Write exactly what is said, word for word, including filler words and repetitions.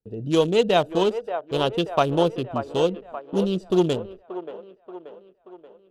Diomede a fost, în acest faimos episod, un instrument.